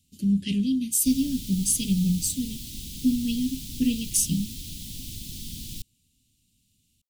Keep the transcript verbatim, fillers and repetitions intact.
como Carolina se dio a conocer en Venezuela con mayor proyección.